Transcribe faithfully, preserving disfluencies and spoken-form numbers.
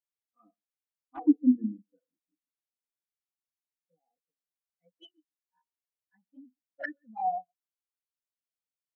Uh, how does somebody make that decision? Yeah, I think, I think, first of all,